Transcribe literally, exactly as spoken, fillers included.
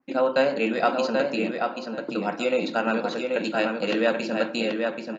लिखा होता है रेलवे आपकी संपत्ति है, रेलवे आपकी संपत्ति। भारतीयों ने इस कारनामे को सच कर दिखाया, रेलवे आपकी संपत्ति है, रेलवे आपकी